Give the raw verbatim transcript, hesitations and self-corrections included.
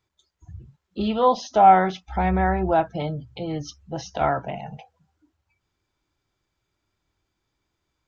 Evil Star's primary weapon is the Starband.